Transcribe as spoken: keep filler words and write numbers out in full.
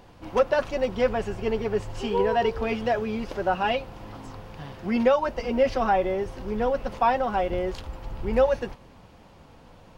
What that's going to give us is going to give us T. You know that equation that we use for the height? We know what the initial height is. We know what the final height is. We know what the